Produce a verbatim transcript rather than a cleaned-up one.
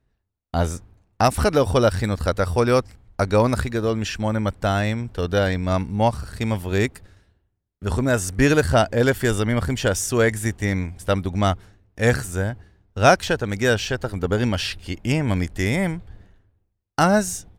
אז אף אחד לא יכול להכין אותך, אתה יכול להיות הגאון הכי גדול מ-שמונה מאתיים, אתה יודע, עם המוח הכי מבריק, ויכולים להסביר לך אלף יזמים אחרים שעשו אקזיטים, סתם דוגמה, איך זה, רק כשאתה מגיע לשטח, מדבר עם משקיעים אמיתיים, אז